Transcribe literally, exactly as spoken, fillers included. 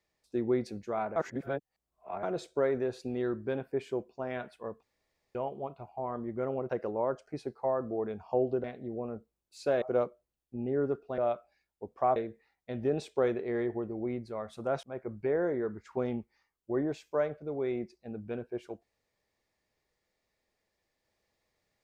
The weeds have dried up. I kind of spray this near beneficial plants or don't want to harm. You're going to want to take a large piece of cardboard and hold it at. You want to set it up near the plant up or probably, and then spray the area where the weeds are. So that's make a barrier between where you're spraying for the weeds and the beneficial